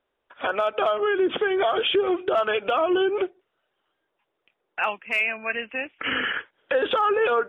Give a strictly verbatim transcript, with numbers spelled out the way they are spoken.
And I don't really think I should have done it, darling. Okay, and what is this? It's a little